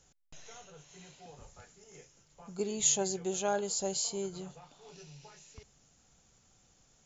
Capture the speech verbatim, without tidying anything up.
гриша забежали соседи